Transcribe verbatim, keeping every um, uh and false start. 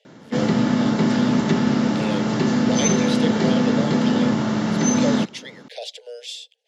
very long time. And why do you stick around a long time? It's because you treat your customers